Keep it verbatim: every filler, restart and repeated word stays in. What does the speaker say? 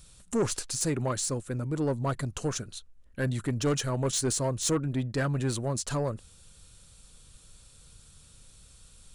forced to say to myself in the middle of my contortions, and you can judge how much this uncertainty damages one's talent.